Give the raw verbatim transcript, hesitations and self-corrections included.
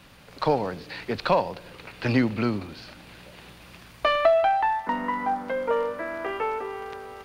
chords. It's called the New Blues.